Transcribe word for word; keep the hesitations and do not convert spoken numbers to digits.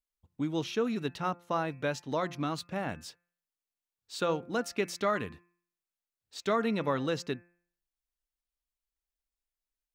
We will show you the top five best large mouse pads. So, let's get started. Starting of our list at